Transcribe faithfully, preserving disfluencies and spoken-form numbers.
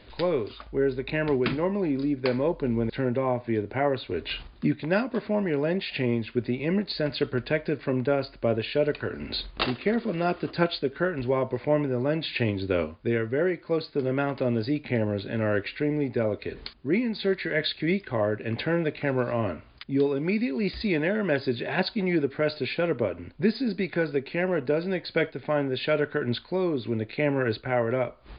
closed, whereas the camera would normally leave them open when turned off via the power switch. You can now perform your lens change with the image sensor protected from dust by the shutter curtains. Be careful not to touch the curtains while performing the lens change though. They are very close to the mount on the Z cameras and are extremely delicate. Reinsert your X Q E card and turn the camera on. You'll immediately see an error message asking you to press the shutter button. This is because the camera doesn't expect to find the shutter curtains closed when the camera is powered up.